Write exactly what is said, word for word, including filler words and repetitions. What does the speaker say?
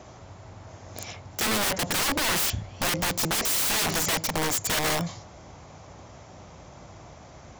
Ты меня попробуешь, я для тебя все обязательно сделаю.